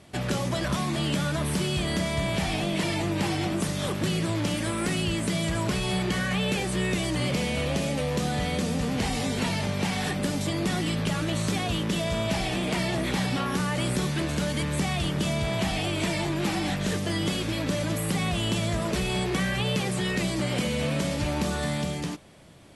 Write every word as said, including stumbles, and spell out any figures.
Going only on our feelings. We don't need a reason. We're not answering to anyone. Don't you know you got me shaking? My heart is open for the taking. Believe me when I'm saying we're not answering to anyone.